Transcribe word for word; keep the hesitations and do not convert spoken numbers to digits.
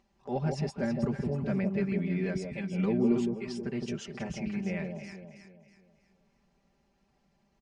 Hojas están profundamente divididas en lóbulos estrechos casi lineales.